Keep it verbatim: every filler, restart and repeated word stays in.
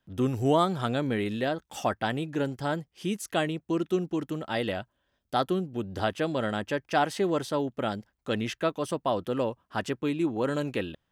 Dunhuang हांगा मेळिल्ल्या खोटानी ग्रंथांत हीच काणी परतून परतून आयल्या, तातूंत बुध्दाच्या मरणाच्या चारशें वर्सां उपरांत कनिष्का कसो पावतलो हाचें पयलीं वर्णन केल्लें.